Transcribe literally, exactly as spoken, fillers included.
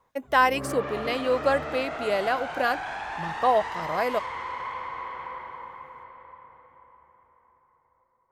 तारीख सोंपिल्लें योगर्ट पेय पियेल्या उपरांत म्हाका ओंकारो आयलो.